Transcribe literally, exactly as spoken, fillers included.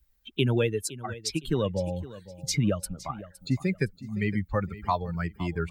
in a way that's articulable to the ultimate buyer. Do you think that maybe part of the problem might be there's